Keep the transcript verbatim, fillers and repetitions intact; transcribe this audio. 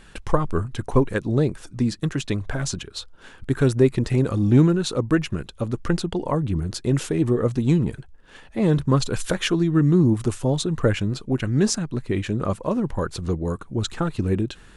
proper to quote at length these interesting passages, because they contain a luminous abridgment of the principal arguments in favor of the union, and must effectually remove the false impressions which a misapplication of other parts of the work was calculated